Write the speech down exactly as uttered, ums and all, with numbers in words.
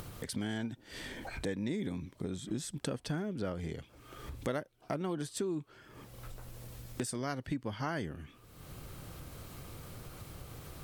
man, that need them, because it's some tough times out here. But I, I noticed too, it's a lot of people hiring.